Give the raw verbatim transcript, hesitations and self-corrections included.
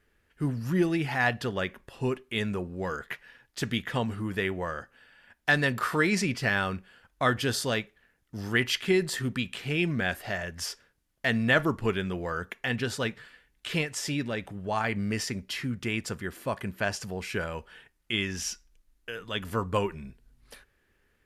who really had to like put in the work to become who they were. And then Crazy Town are just like rich kids who became meth heads and never put in the work and just like can't see like why missing two dates of your fucking festival show is uh, like verboten.